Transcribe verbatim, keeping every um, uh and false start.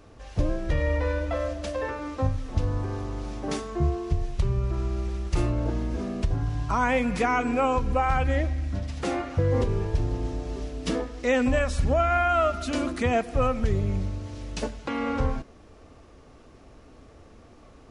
I ain't got nobody in this world to care for me.